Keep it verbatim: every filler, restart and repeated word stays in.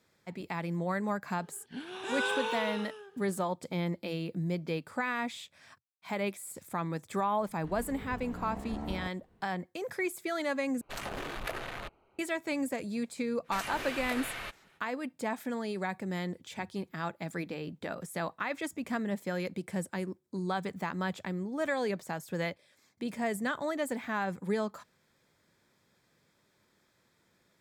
I'd be adding more and more cups, which would then result in a midday crash, headaches from withdrawal if I wasn't having coffee, and an increased feeling of anxiety. These are things that you too are up against. I would definitely recommend checking out Everyday Dose. So I've just become an affiliate because I love it that much. I'm literally obsessed with it because not only does it have real